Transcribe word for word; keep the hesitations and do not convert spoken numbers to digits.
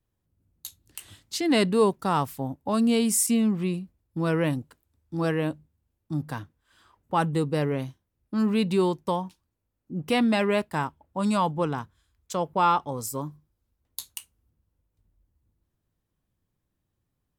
Chinedu Okafor, onye isi nri nwere nkà, kwadebere nri dị ụtọ nke mere ka onye ọbụla chọkwaa ọzọ.